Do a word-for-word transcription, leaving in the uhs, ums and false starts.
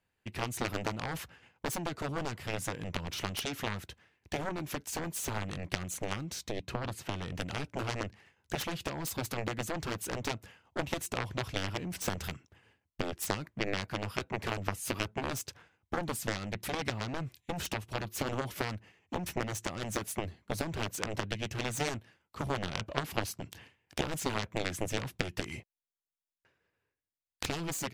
Die Kanzlerin dann auf, was in der Corona-Krise in Deutschland schiefläuft. Die hohen Infektionszahlen im ganzen Land, die Todesfälle in den Altenheimen, die schlechte Ausrüstung der Gesundheitsämter und jetzt auch noch leere Impfzentren. Bild sagt, wie Merkel noch retten kann, was zu retten ist. Bundeswehr an die Pflegeheime, Impfstoffproduktion hochfahren, Impfminister einsetzen, Gesundheitsämter digitalisieren, Corona-App aufrüsten. Die Einzelheiten lesen Sie auf Bild punkt de. Klares Signal